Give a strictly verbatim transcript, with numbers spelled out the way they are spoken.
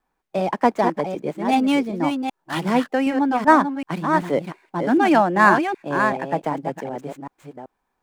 えー、赤ちゃんたちですね、乳児の課題というものがあります。まあ、どのような、えー、赤ちゃんたちはですね、